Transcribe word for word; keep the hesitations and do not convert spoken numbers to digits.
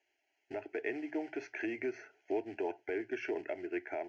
Nach Beendigung des Krieges wurden dort belgische und amerikanische